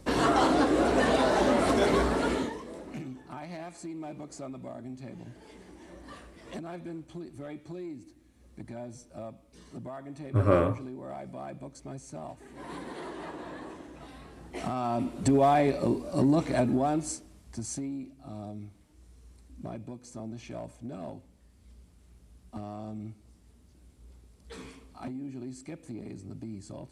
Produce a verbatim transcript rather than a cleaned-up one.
I have seen my books on the bargain table. And I've been ple- very pleased because uh, the bargain table uh-huh. is usually where I buy books myself. Um, do I uh, look at once to see um, my books on the shelf? No. Um, I usually skip the A's and the B's